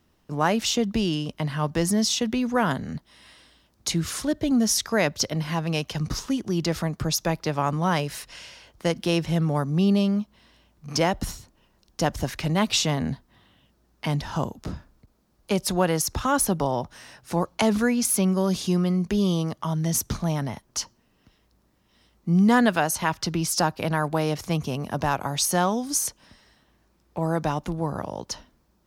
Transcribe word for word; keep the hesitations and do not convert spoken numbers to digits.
life should be and how business should be run, to flipping the script and having a completely different perspective on life that gave him more meaning, depth, depth of connection, and hope. It's what is possible for every single human being on this planet. None of us have to be stuck in our way of thinking about ourselves or about the world.